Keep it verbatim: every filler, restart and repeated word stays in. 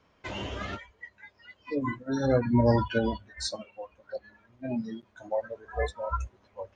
Oh, yeah, I admired David Dixon about the Union Navy commander. It was not with what.